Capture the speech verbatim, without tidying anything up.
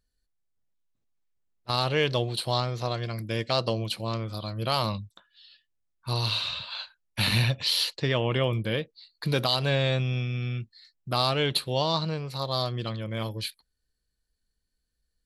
나를 너무 좋아하는 사람이랑 내가 너무 좋아하는 사람이랑, 아, 되게 어려운데. 근데 나는 나를 좋아하는 사람이랑 연애하고 싶어.